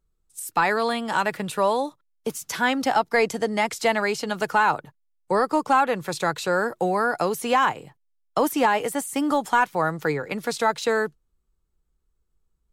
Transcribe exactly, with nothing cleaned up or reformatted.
Spiraling out of control? It's time to upgrade to the next generation of the cloud. Oracle Cloud Infrastructure, or O C I. O C I is a single platform for your infrastructure,